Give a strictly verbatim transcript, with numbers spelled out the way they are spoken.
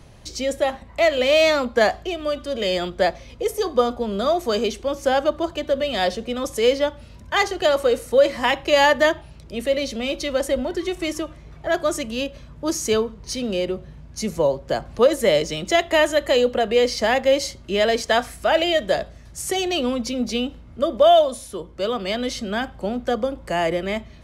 Justiça é lenta e muito lenta. E se o banco não foi responsável, porque também acho que não seja, acho que ela foi, foi hackeada, infelizmente vai ser muito difícil ela conseguir o seu dinheiro de volta. Pois é, gente, a casa caiu para Bia Chagas e ela está falida, sem nenhum din-din no bolso, pelo menos na conta bancária, né?